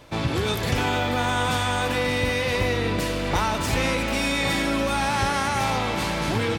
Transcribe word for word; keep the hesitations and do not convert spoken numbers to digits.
We'll come on in, I'll take you out. We'll